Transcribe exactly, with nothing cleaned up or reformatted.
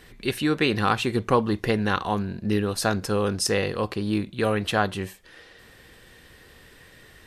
If you were being harsh, you could probably pin that on Nuno Santo and say, okay, you, you're in charge of